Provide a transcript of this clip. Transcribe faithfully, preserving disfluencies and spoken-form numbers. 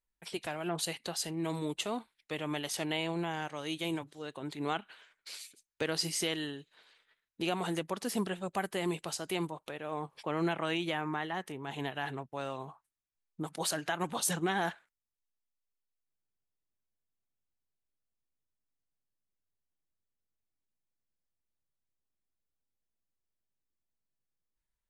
practicar baloncesto hace no mucho, pero me lesioné una rodilla y no pude continuar. Pero sí sé el, digamos, el deporte siempre fue parte de mis pasatiempos, pero con una rodilla mala, te imaginarás, no puedo, no puedo saltar, no puedo hacer nada.